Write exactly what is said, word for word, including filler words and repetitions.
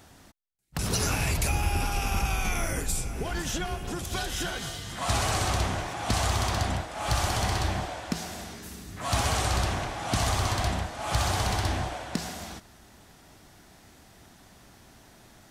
Strikers! What is your profession?